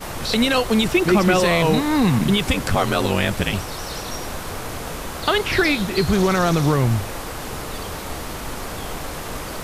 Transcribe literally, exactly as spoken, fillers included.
And you know, when you think Makes Carmelo, say, mm. when you think Carmelo Anthony, I'm intrigued if we went around the room.